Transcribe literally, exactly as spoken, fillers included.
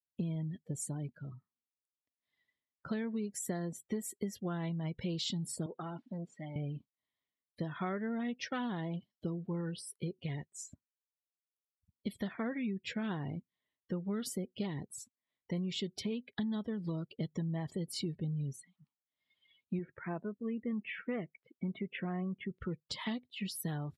in the cycle. Claire Weeks says, this is why my patients so often say, the harder I try, the worse it gets. If the harder you try, the worse it gets, then you should take another look at the methods you've been using. You've probably been tricked into trying to protect yourself